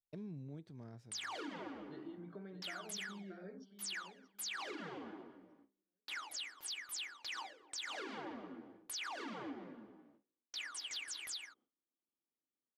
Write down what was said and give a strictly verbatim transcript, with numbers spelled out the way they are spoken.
É muito massa. E me comentaram que antes...